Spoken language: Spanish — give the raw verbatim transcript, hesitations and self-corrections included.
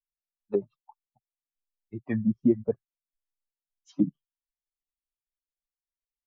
de este diciembre. Sí,